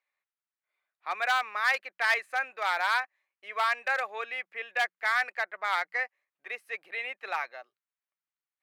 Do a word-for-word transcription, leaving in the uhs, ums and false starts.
हमरा Mike Tyson द्वारा Evander होलीफील्डक कान कटबाक दृश्य घृणित लागल।